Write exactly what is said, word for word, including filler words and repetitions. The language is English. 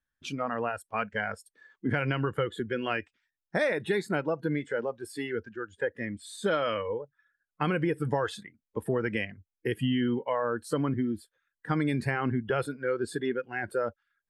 mentioned on our last podcast, we've had a number of folks who've been like, hey, Jason, I'd love to meet you. I'd love to see you at the Georgia Tech game. So I'm going to be at the Varsity before the game. If you are someone who's coming in town who doesn't know the city of Atlanta,